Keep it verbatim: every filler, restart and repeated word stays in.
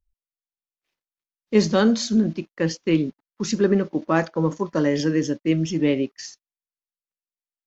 És doncs un antic castell, possiblement ocupat com a fortalesa des de temps ibèrics.